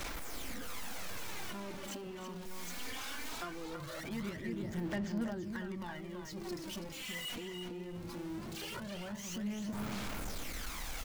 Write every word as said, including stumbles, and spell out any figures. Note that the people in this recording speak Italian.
Oddio. Cavolo. Io, io, io penso solo alle mani, non so cosa c'è. E cosa può essere?